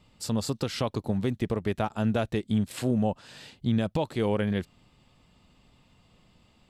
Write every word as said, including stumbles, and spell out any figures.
sono sotto shock con venti proprietà andate in fumo in poche ore nel